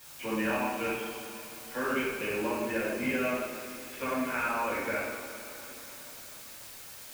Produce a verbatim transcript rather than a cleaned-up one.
When the officers heard it, they loved the idea. Somehow it got